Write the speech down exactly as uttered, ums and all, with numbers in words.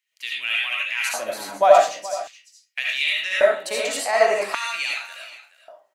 did when I wanted to ask them some questions. At the end there, Tay just added a caveat, though.